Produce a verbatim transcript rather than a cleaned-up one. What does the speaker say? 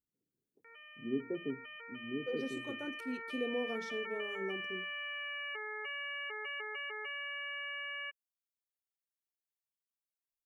Mieux fait, mieux Donc je suis fait. contente qu'il qu'il est mort en changeant l'ampoule.